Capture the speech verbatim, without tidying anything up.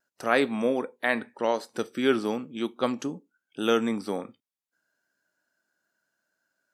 thrive more and cross the fear zone, you come to learning zone.